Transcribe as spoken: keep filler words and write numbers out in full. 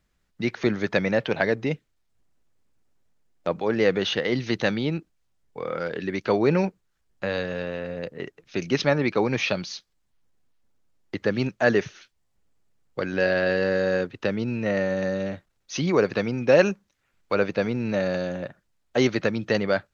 ليك في الفيتامينات والحاجات دي؟ طب قول لي يا باشا، ايه الفيتامين آه، اللي بيكونه آه، في الجسم، يعني اللي بيكونه الشمس؟ فيتامين ألف، ولا فيتامين آه، سي، ولا فيتامين د، ولا فيتامين آه، أي فيتامين تاني بقى؟